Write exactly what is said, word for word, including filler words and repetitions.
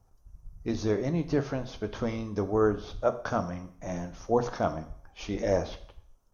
"Is there any difference between the words upcoming and forthcoming?" she asked.